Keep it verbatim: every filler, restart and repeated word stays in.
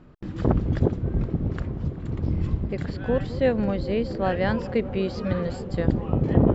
экскурсия в музей славянской письменности